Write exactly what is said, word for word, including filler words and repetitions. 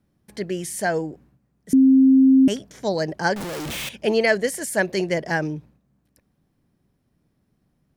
to be so hateful and ugly. And, you know, this is something that um,